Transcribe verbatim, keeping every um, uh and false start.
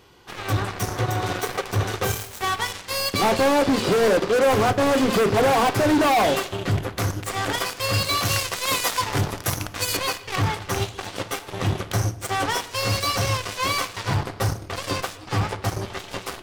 হাতায় দিচ্ছে এরা হাতায় দিচ্ছে সবাই হাততালি দাও